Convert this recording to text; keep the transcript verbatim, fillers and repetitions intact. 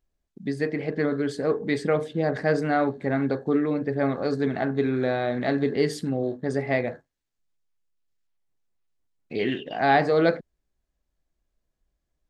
بالذات الحتة اللي بيسرقوا بيسرقوا فيها الخزنة والكلام ده كله، انت فاهم القصد، من قلب ال- من قلب الاسم وكذا حاجة. ال- عايز اقول لك